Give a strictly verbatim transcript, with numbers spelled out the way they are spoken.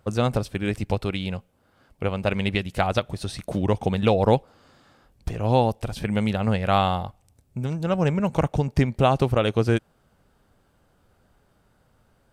Zona trasferire tipo a Torino. Volevo andarmene via di casa, questo sicuro, come loro. Però trasferirmi a Milano era... Non, non l'avevo nemmeno ancora contemplato fra le cose...